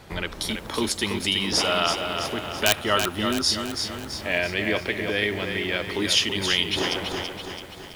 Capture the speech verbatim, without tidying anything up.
I'm going to keep posting these uh, quick backyard reviews, and maybe I'll pick a day when the uh, police shooting range is.